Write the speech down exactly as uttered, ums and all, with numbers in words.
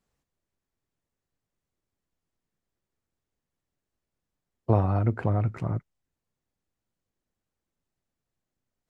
Claro, claro, claro.